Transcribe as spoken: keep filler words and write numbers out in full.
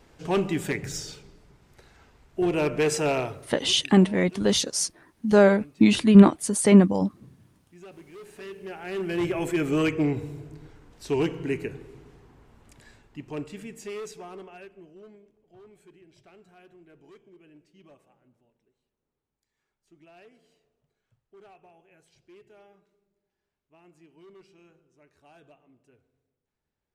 Pontifex. Fish, and very delicious, though usually not sustainable. Dieser Begriff fällt mir ein, wenn ich auf ihr Wirken zurückblicke. Die Pontifizes waren im alten Rom, Rom für die Instandhaltung der Brücken über den Tiber verantwortlich. Zugleich oder aber auch erst später waren sie römische Sakralbeamte.